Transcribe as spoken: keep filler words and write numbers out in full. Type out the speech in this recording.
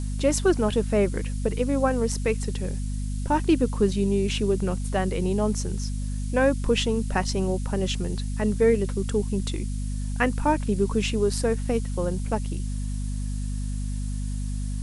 Jess was not a favourite, but everyone respected her, partly because you knew she would not stand any nonsense, no pushing, patting or punishment, and very little talking to, and partly because she was so faithful and plucky.